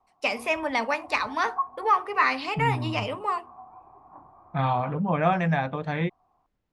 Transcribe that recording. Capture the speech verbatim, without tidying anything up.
chặn xe mình là quan trọng á, đúng không? Cái bài hát Ừ. đó là như vậy đúng không? Ờ, đúng rồi đó, nên là tôi thấy